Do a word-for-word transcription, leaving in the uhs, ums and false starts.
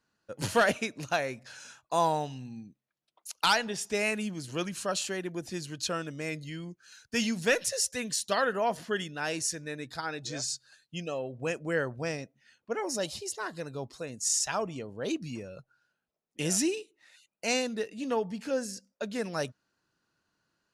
right? Like, um, I understand he was really frustrated with his return to Man U. The Juventus thing started off pretty nice, and then it kind of just, yeah. you know, went where it went. But I was like, he's not going to go play in Saudi Arabia, is yeah. he? And, you know, because, again, like,